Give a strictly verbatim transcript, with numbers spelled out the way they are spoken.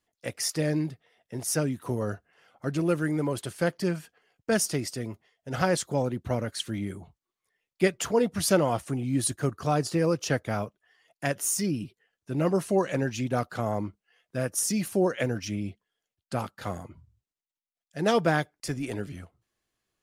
Extend, and Cellucor are delivering the most effective, best tasting, and highest quality products for you. Get twenty percent off when you use the code Clydesdale at checkout at C, the number four energy dot com. That's C four energy dot com. And now back to the interview.